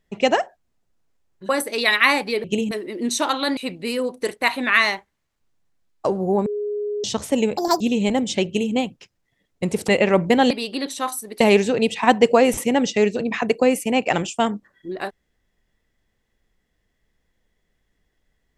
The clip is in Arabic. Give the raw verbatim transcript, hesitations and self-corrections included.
كده. كويس يعني عادي، ان شاء الله نحبيه وبترتاحي معاه. وهو الشخص اللي هيجي لي هنا مش هيجي لي هناك. انت في ربنا اللي بيجي لك شخص بت... هيرزقني بحد كويس هنا مش هيرزقني بحد كويس هناك. انا مش فاهمه.